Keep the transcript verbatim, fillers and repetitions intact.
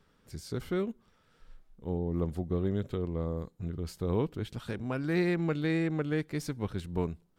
בתי ספר, או למבוגרים יותר לאוניברסיטאות, ויש לכם מלא מלא מלא כסף בחשבון.